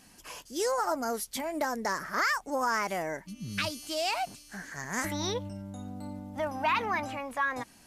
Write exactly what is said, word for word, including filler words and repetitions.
You almost turned on the hot water. I did? Uh-huh. See? The red one turns on the